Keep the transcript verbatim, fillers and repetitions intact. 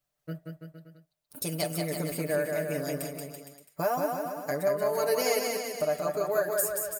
getting up from your computer and being like, well, I don't know what it is, but I hope it works.